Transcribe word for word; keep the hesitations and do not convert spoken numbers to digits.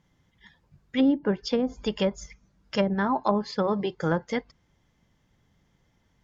Pre-purchased tickets can now also be collected.